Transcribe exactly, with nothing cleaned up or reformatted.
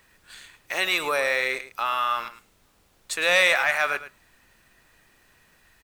Anyway, um, today I have a